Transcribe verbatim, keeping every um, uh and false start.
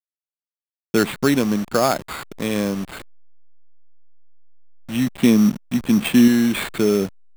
there's freedom in Christ, and you can you can choose to